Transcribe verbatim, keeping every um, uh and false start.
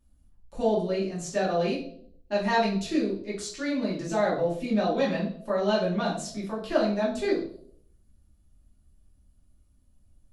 coldly and steadily, of having two extremely desirable female women for eleven months before killing them too.